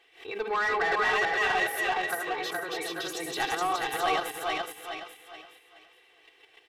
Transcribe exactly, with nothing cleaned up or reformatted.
The more I read about it, the more I realized that just in general, it's like, it's like, it's like